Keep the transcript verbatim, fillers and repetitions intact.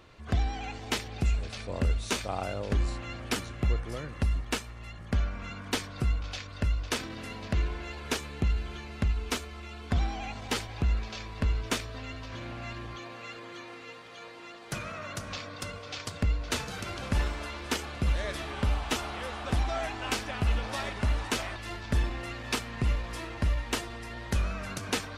as far as styles and quick learning.